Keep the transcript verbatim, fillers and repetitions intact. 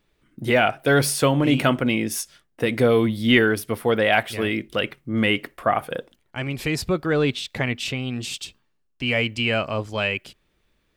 Yeah, there are so many the, companies that go years before they actually yeah. like make profit. I mean, Facebook really ch- kind of changed the idea of like